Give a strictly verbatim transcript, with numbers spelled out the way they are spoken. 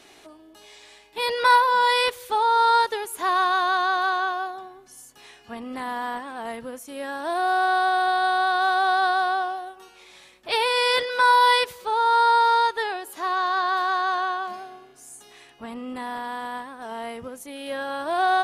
in my Father's house when I was young. In my Father's house when I was young.